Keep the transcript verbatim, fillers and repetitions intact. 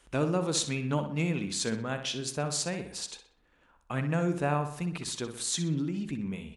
Thou lovest me not nearly so much as thou sayest. I know thou thinkest of soon leaving me,